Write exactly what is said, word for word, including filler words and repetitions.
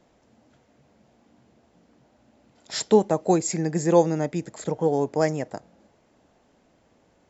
что такое сильногазированый напиток фруктовая планета